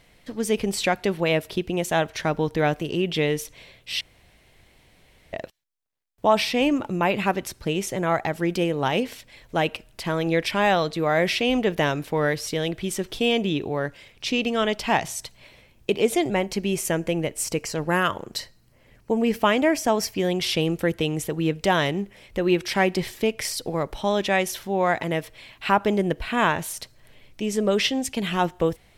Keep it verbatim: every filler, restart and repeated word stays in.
It was a constructive way of keeping us out of trouble throughout the ages. While shame might have its place in our everyday life, like telling your child you are ashamed of them for stealing a piece of candy or cheating on a test, it isn't meant to be something that sticks around. When we find ourselves feeling shame for things that we have done, that we have tried to fix or apologize for, and have happened in the past, these emotions can have both